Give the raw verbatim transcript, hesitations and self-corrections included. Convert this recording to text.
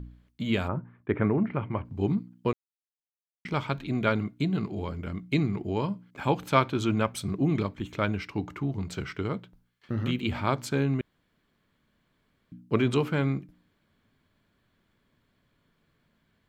Ja, der Kanonenschlag macht Bumm und der Kanonenschlag hat in deinem Innenohr, in deinem Innenohr hauchzarte Synapsen, unglaublich kleine Strukturen zerstört, mhm. die die Haarzellen mit. Und insofern